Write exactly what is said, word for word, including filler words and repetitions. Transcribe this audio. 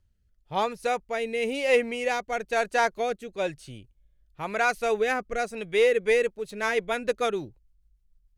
हमसभ पहिनेहि एहि मीरा पर चर्चा कऽ चुकल छी! हमरासँ उएह प्रश्न बेर बेर पुछनाइ बन्द करू।